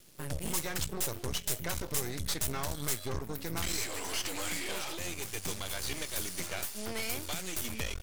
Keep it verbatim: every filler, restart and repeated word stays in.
Είμαι ο Γιάννης Πλούταρχος και κάθε πρωί ξυπνάω με Γιώργο και Μαρία. Γιώργος και Μαρία. Πώς λέγεται το μαγαζί με καλλιτικά? Ναι. Πάνε γυναίκες.